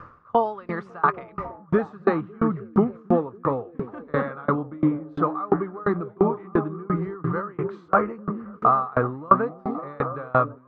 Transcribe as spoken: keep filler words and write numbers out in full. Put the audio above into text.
hole in your stocking. This is a huge boot full of gold, and I will be so I will be wearing the boot into the new year. Very exciting. Uh, I love it, and uh,